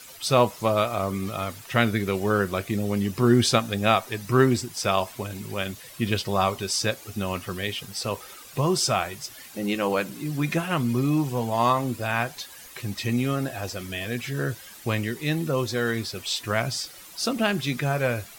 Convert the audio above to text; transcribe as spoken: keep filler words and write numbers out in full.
self, uh, um, I'm trying to think of the word, like, you know, when you brew something up, it brews itself when, when you just allow it to sit with no information. So both sides. And you know what? We got to move along that continuum as a manager. When you're in those areas of stress, sometimes you got to